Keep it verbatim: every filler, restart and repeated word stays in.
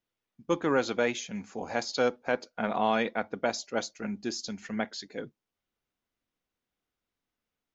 Book a reservation for Hester, Pet and I at the best restaurant distant from Mexico